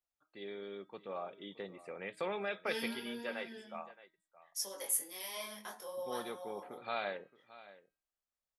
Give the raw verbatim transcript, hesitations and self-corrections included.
っていうことは言いたいんですよね。それもやっぱうり責任じゃないですーん。か。そうですね。あと、暴あの、力をふはい。